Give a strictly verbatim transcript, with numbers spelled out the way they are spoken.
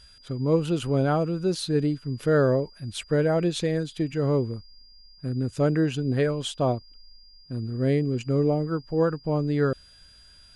So Moses went out of the city from Pharaoh and spread out his hands to Jehovah, and the thunders and hail stopped, and the rain was no longer poured upon the earth.